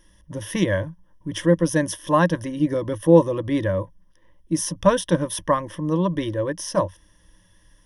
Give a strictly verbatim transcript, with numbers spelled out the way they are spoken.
The fear, which represents flight of the ego before the libido, is supposed to have sprung from the libido itself.